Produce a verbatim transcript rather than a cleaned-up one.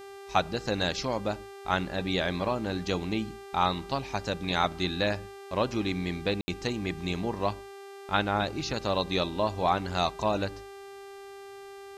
حدثنا شعبة عن أبي عمران الجوني عن طلحة بن عبد الله رجل من بني تيم بن مرة عن عائشة رضي الله عنها قالت: